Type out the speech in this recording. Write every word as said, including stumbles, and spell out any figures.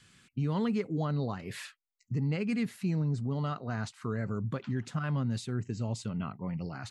You only get one life. The negative feelings will not last forever, but your time on this earth is also not going to last